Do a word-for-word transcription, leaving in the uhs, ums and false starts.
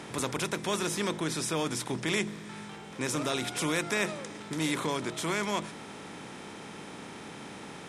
Za početak pozdrav svima koji su se ovdje skupili. Ne znam da li ih čujete, mi ih ovdje čujemo.